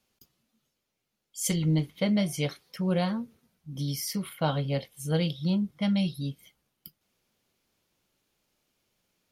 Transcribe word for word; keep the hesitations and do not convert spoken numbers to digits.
Selmed tamaziɣt tura d-yessufeɣ gar teẓrigin tamagit.